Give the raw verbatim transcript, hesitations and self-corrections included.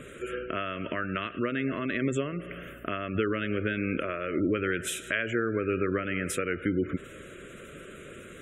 um, are not running on Amazon. Um, they're running within, uh, whether it's Azure, whether they're running inside of Google.